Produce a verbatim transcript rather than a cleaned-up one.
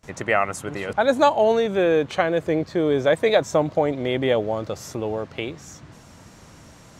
to be honest with you. And it's not only the China thing too, is I think at some point maybe I want a slower pace.